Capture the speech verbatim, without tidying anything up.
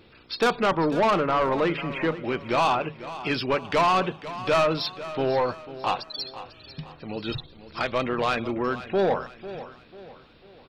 Step number one in our relationship with God is what God does for us. And we'll just, I've underlined the word for.